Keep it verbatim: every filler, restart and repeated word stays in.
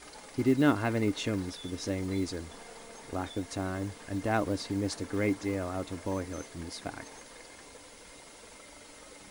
He did not have any chums for the same reason. Lack of time, and doubtless he missed a great deal out of boyhood from this fact.